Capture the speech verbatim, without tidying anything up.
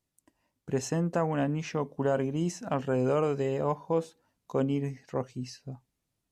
Presenta un anillo ocular gris alrededor de ojos con iris rojizo.